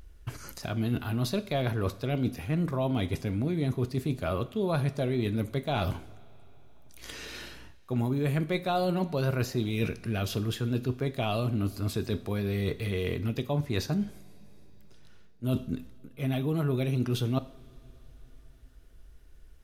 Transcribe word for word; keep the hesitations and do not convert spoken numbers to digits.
O sea, a no ser que hagas los trámites en Roma y que estén muy bien justificados, tú vas a estar viviendo en pecado. Como vives en pecado, no puedes recibir la absolución de tus pecados, no, no se te puede, eh, no te confiesan. No, en algunos lugares incluso no